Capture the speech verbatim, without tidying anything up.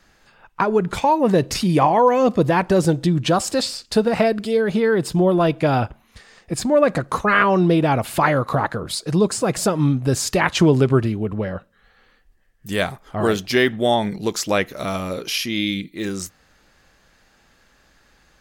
I would call it a tiara, but that doesn't do justice to the headgear here. It's more like a, it's more like a crown made out of firecrackers. It looks like something the Statue of Liberty would wear. Yeah. All Whereas right. Jade Wong looks like uh, she is